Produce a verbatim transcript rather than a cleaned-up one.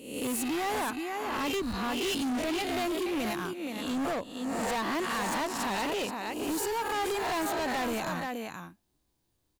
S B I ᱟᱹᱰᱤ ᱵᱷᱟᱜᱤ internet banking ᱢᱮᱱᱟᱜᱼᱟ। ᱤᱧ ᱫᱚ ᱡᱟᱦᱟᱱ ᱟᱡᱷᱟᱴ ᱪᱷᱟᱲᱟ ᱜᱮ ᱩᱥᱟᱹᱨᱟ ᱠᱟᱹᱣᱰᱤᱧ ᱴᱨᱟᱱᱥᱯᱷᱟᱨ ᱫᱟᱲᱮᱭᱟᱜᱼᱟ।